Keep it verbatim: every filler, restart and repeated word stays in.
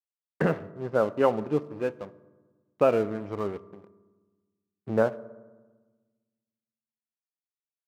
Не знаю, вот я умудрился взять там старый Range Rover. Да.